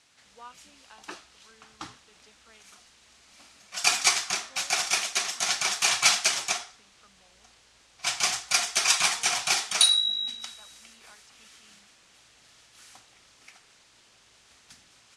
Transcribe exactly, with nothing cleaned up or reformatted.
walking us through the different from mold. That we are taking